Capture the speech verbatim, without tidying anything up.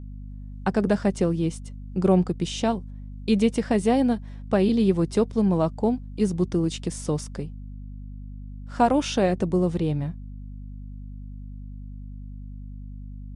А когда хотел есть, громко пищал, и дети хозяина поили его теплым молоком из бутылочки с соской. Хорошее это было время.